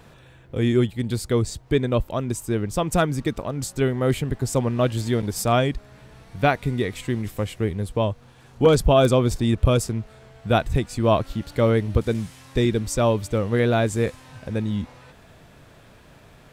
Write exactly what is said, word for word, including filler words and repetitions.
Or you, or you can just go spinning off understeering. Sometimes you get the understeering motion because someone nudges you on the side. That can get extremely frustrating as well. Worst part is obviously the person that takes you out keeps going, but then they themselves don't realize it, and then you